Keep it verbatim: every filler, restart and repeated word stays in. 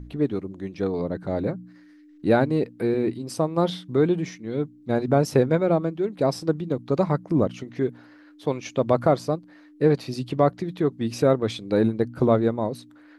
takip ediyorum güncel olarak hala. Yani e, insanlar böyle düşünüyor. Yani ben sevmeme rağmen diyorum ki aslında bir noktada haklılar. Çünkü sonuçta bakarsan evet fiziki bir aktivite yok bilgisayar başında elinde klavye mouse.